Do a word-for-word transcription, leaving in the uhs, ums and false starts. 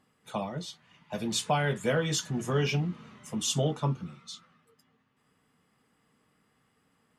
cars have inspired various conversion from small companies.